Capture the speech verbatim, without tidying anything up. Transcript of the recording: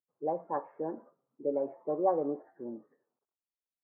Live Action de la historia de Nicktoons.